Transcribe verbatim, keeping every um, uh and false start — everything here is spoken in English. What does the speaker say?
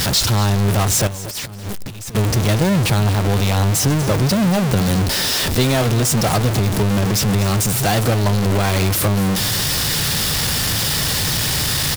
much time with ourselves trying to piece it all together and trying to have all the answers, but we don't have them, and being able to listen to other people and maybe some of the answers they've got along the way from